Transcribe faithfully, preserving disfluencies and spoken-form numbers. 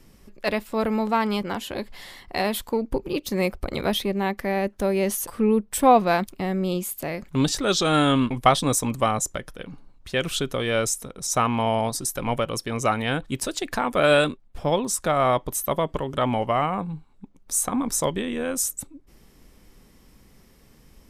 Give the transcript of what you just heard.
reformowanie naszych szkół publicznych, ponieważ jednak to jest kluczowe miejsce. Myślę, że ważne są dwa aspekty. Pierwszy to jest samo systemowe rozwiązanie i co ciekawe, polska podstawa programowa sama w sobie jest